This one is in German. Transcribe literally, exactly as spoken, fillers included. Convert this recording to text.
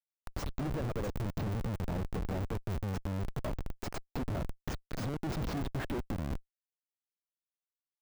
Diese habe das Unternehmen bereits gesagt, dass es nicht kommt. Zitat: Sollte sich dies bestätigen,